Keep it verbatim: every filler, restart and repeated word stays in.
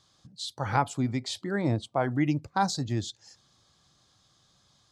Perhaps we've experienced by reading passages